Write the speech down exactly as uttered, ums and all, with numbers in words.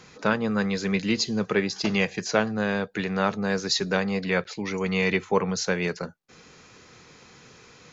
Танина незамедлительно провести неофициальное пленарное заседание для обсуждения реформы Совета.